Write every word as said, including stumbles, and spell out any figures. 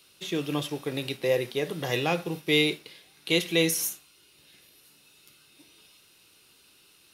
योजना शुरू करने की तैयारी किया है। तो ढाई लाख रुपए कैशलेस